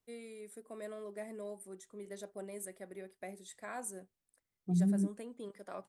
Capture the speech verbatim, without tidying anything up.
fui, fui comer num lugar novo de comida japonesa que abriu aqui perto de casa. E já fazia Hum, um tempinho que eu tava